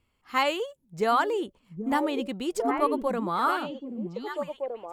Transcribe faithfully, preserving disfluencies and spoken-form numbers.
Hi jolly! நாம இன்னைக்கு பீச்சுக்கு போக போறோமா?